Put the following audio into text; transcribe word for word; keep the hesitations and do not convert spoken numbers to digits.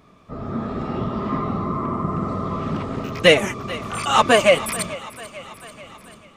There, up ahead.